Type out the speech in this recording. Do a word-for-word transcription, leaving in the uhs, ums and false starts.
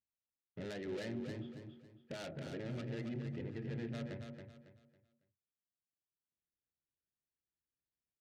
En la Juventus, o sea, te tenés demasiado equipo y tiene que ser esa.